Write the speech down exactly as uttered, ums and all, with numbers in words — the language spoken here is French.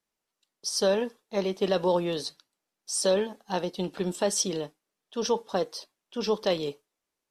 Seule, elle était laborieuse ; seule, avait une plume facile, toujours prête, toujours taillée.